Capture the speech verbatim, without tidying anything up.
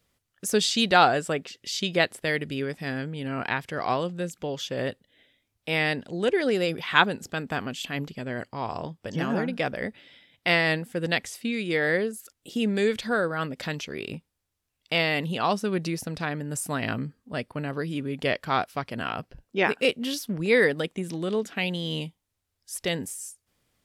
So she does, like, she gets there to be with him, you know, after all of this bullshit. And literally they haven't spent that much time together at all, but now yeah. they're together. And for the next few years, he moved her around the country. And he also would do some time in the Slam, like whenever he would get caught fucking up. Yeah. It, it just weird, like these little tiny stints